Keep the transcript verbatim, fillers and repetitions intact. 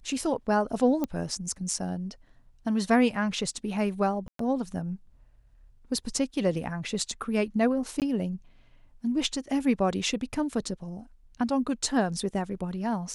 She thought well of all the persons concerned, and was very anxious to behave well by all of them, was particularly anxious to create no ill feeling, and wished that everybody should be comfortable and on good terms with everybody else.